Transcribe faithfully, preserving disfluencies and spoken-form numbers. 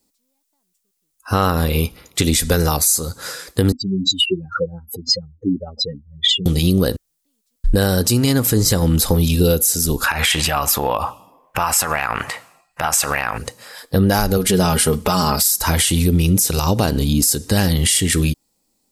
嗨，这里是 Ben 老师。那么今天继续来和大家分享地道简单实用的英文。那今天的分享我们从一个词组开始，叫做 boss around boss around。 那么大家都知道说 boss 它是一个名词，老板的意思，但是注意